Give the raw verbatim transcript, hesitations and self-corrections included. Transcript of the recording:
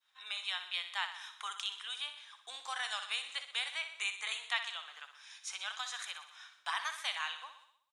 medioambiental, porque incluye un corredor verde de treinta kilómetros. Señor consejero, ¿van a hacer algo?